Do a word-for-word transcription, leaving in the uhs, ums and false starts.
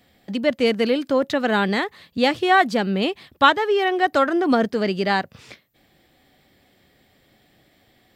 அதிபர் தேர்தலில் தோற்றவரான யஹ்யா ஜம்மே பதவியிறங்க தொடர்ந்து மறுத்து வருகிறார்.